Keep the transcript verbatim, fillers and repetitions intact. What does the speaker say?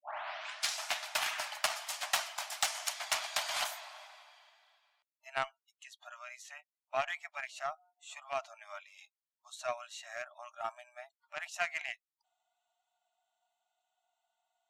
दिनांक इक्कीस फरवरी से बारहवीं की परीक्षा शुरुआत होने वाली है। भुसावल शहर और ग्रामीण में परीक्षा के लिए